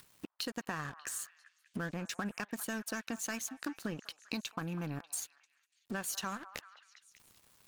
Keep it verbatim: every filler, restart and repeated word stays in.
To the facts. Murder in twenty episodes are concise and complete in twenty minutes. Less talk,